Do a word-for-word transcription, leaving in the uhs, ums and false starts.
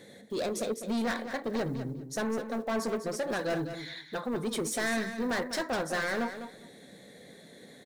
thì em sẽ đi lại các cái điểm tham quan du lịch nó rất là gần, nó không phải di chuyển xa, nhưng mà chắc là giá nó